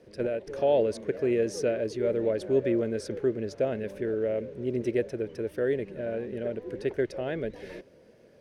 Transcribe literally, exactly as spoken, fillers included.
to that call as quickly as uh, as you otherwise will be when this improvement is done. If you're uh, needing to get to the to the ferry, uh, you know, at a particular time, and